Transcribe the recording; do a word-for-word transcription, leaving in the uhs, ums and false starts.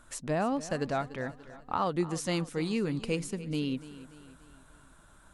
"Belle," said the doctor, "I'll do the same for you in case of need."